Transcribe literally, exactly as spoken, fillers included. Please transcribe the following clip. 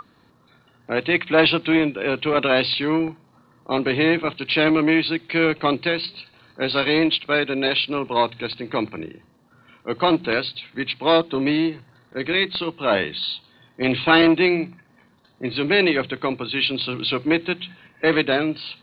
I take pleasure to, uh, to address you on behalf of the chamber music uh, contest as arranged by the National Broadcasting Company, a contest which brought to me a great surprise in finding in so many of the compositions submitted evidence